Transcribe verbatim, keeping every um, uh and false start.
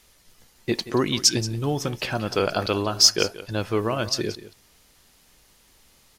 It breeds in northern Canada and Alaska in a variety of